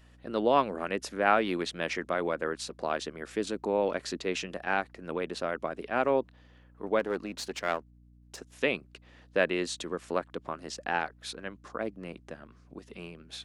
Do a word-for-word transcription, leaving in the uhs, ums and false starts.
In the long run, its value is measured by whether it supplies a mere physical excitation to act in the way desired by the adult, or whether it leads the child to think, that is, to reflect upon his acts and impregnate them with aims.